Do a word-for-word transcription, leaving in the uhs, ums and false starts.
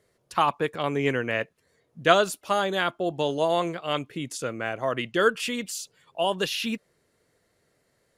topic on the internet. Does pineapple belong on pizza, Matt Hardy? Dirt sheets, all the sheets